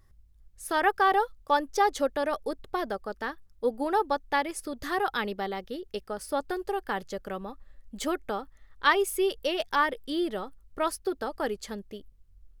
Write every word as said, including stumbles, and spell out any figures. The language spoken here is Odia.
ସରକାର କଞ୍ଚା ଝୋଟର ଉତ୍ପାଦକତା ଓ ଗୁଣବତ୍ତାରେ ସୁଧାର ଆଣିବା ଲାଗି ଏକ ସ୍ୱତନ୍ତ୍ର କାର୍ଯ୍ୟକ୍ରମ 'ଝୋଟ ଆଇ ସି ଏ ଆର୍ ଇ'ର ପ୍ରସ୍ତୁତ କରିଛନ୍ତି ।